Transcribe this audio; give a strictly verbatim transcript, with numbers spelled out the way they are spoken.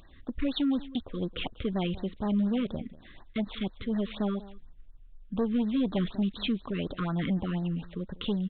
The Persian was equally captivated by Noureddin, and said to herself, "The vizier does me too great honor in bowing before the king,